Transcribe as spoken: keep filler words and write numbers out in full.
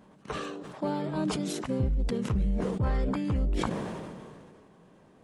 Why aren't you scared of me? Why do you care?